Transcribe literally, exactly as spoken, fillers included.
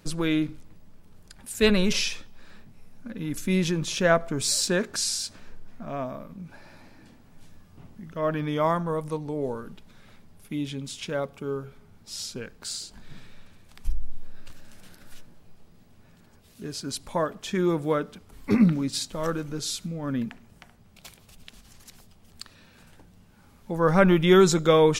As we finish Ephesians chapter six, um, regarding the armor of the Lord, Ephesians chapter six. This is part two of what we started this morning. Over a hundred years ago,